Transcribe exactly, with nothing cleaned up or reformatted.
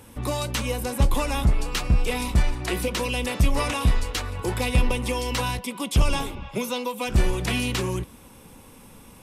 God years as a collar, yeah. If you pull in at the roller, ukayamba njomba tikuchola, muzango va dodi dodi.